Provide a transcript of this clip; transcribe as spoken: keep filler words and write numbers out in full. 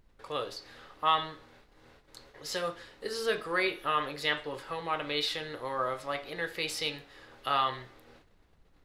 close. Um, so this is a great um, example of home automation, or of like interfacing um,